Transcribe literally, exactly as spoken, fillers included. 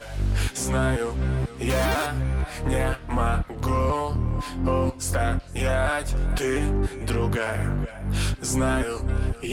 Знаю, я не могу устоять, ты другая. Знаю,